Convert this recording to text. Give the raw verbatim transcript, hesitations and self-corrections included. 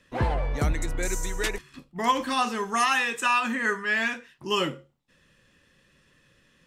Y'all niggas better be ready. Bro causing riots out here, man. Look.